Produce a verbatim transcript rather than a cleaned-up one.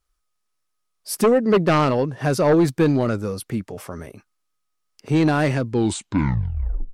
Stuart McDonald has always been one of those people for me. He and I have both been